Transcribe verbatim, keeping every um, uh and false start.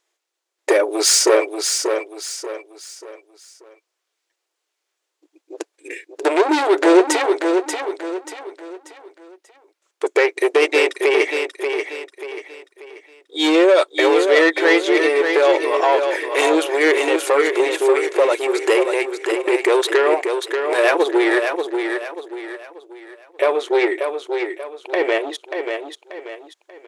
That was that was that was that was that was. The movie were good too, were good too, were good too, were good too, were good too. But they they did they did they yeah, it was very crazy and it felt off. And it was weird in his first Bleach movie. It felt like he was dating he was dating a ghost girl. Ghost girl. That was weird. That was weird. That was weird. That was weird. That was weird. That was weird. That was weird. Hey man, you hey man, you hey man, you hey man.